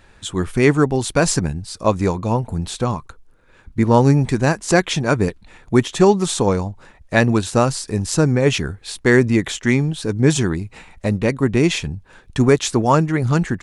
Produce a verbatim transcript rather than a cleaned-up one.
were favorable specimens of the Algonquin stock, belonging to that section of it which tilled the soil and was thus in some measure spared the extremes of misery and degradation to which the wandering hunter